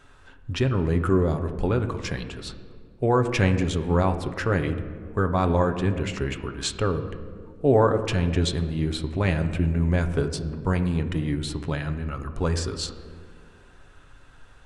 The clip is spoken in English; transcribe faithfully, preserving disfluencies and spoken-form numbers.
generally grew out of political changes, or of changes of routes of trade whereby large industries were disturbed, or of changes in the use of land through new methods and the bringing into use of land in other places.